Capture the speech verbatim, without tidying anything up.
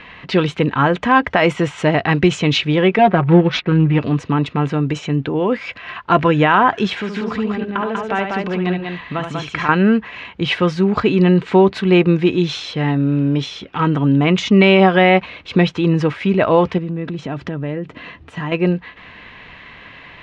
Natürlich den Alltag, da ist es äh, ein bisschen schwieriger, da wursteln wir uns manchmal so ein bisschen durch. Aber ja, ich versuche ihnen alles beizubringen, was ich kann. Ich versuche ihnen vorzuleben, wie ich äh, mich anderen Menschen nähere. Ich möchte ihnen so viele Orte wie möglich auf der Welt zeigen.